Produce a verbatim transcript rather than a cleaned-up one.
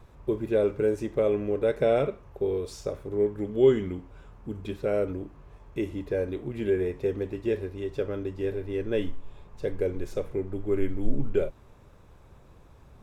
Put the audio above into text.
hôpital principal mo Dakar ko safrordu ɓoyndu udditandu e hitande ujunere temedde jeetati e capanɗe jeetati e nayyi caggal nde safrordu gore ndu udda